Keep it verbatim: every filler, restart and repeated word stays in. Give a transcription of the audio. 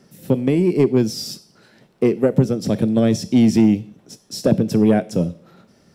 For me, it was, it represents like a nice, easy step into Reactor.